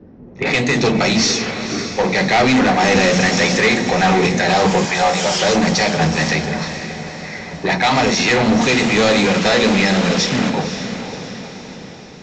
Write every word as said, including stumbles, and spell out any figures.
de gente de todo el país, porque acá vino la madera de treinta y tres con árboles talados por Privado de Libertad, una chacra en treinta y tres. Las cámaras hicieron Mujeres Privado de Libertad de la unidad número cinco.